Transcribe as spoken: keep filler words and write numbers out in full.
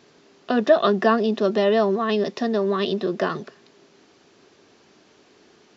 A drop of gunk into a barrel of wine will turn the wine into gunk